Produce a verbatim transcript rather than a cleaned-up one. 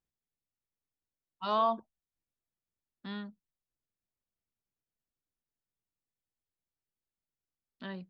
اه. امم. ايوه.